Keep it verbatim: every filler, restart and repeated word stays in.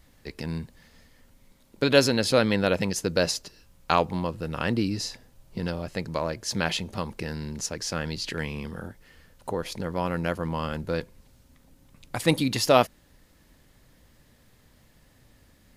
it can, but it doesn't necessarily mean that I think it's the best album of the nineties. You know, I think about like Smashing Pumpkins, like Siamese Dream, or of course Nirvana, Nevermind. But I think you just have